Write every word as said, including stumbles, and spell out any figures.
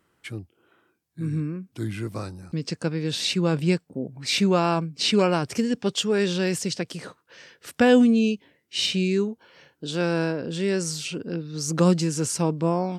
mhm. dojrzewania. Mnie ciekawie, wiesz, siła wieku, siła, siła lat. Kiedy ty poczułeś, że jesteś takich w pełni sił, że żyjesz w zgodzie ze sobą,